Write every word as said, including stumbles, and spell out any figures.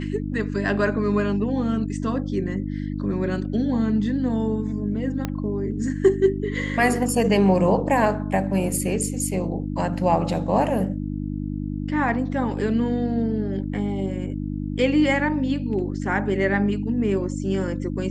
Depois, agora comemorando um ano, estou aqui, né? Comemorando um ano de novo, mesma coisa. Mas você demorou para para conhecer esse seu atual de agora? Cara, então, eu não. é, Ele era amigo, sabe? Ele era amigo meu, assim, antes. Eu